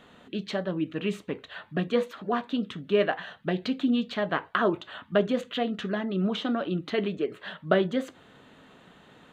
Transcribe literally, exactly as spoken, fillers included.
each other with respect, by just working together, by taking each other out, by just trying to learn emotional intelligence, by just